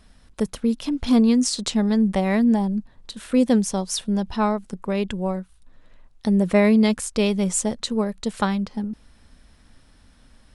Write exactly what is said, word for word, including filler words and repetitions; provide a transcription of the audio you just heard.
The three companions determined there and then to free themselves from the power of the Grey Dwarf, and the very next day they set to work to find him.